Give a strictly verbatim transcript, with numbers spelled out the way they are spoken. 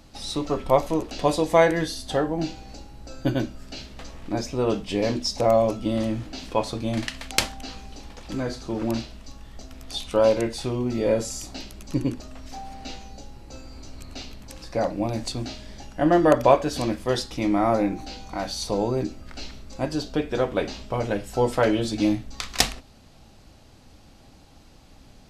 Super Puzzle, Puzzle Fighters Turbo. Nice little jam style game, puzzle game. Nice cool one. Strider two, yes. It's got one and two. I remember I bought this when it first came out and I sold it. I just picked it up like about like four or five years ago.